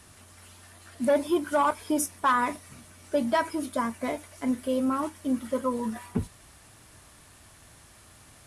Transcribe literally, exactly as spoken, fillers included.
Then he dropped his pad, picked up his jacket, and came out into the road.